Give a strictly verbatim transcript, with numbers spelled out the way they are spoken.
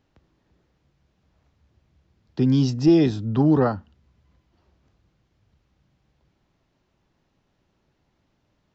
ты не здесь дура